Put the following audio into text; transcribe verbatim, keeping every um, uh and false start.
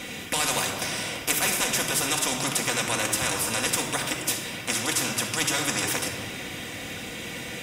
By the way, if eighth-night triplets are not all grouped together by their tails, then a little bracket is written to bridge over the affected